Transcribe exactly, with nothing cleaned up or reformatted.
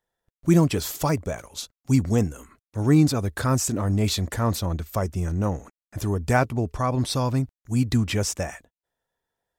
We don't just fight battles, we win them. Marines are the constant our nation counts on to fight the unknown. And through adaptable problem solving, we do just that.